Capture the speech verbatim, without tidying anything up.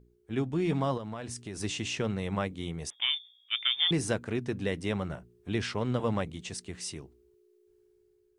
Любые маломальски защищенные магией места оказались закрыты для демона, лишенного магических сил.